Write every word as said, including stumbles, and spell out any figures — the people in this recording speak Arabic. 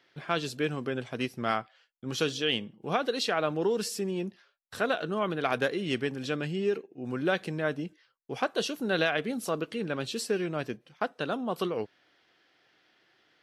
حاجز بينهم وبين الحديث مع المشجعين. وهذا الاشي على مرور السنين خلق نوع من العدائية بين الجماهير وملاك النادي. وحتى شفنا لاعبين سابقين لمانشستر يونايتد حتى لما طلعوا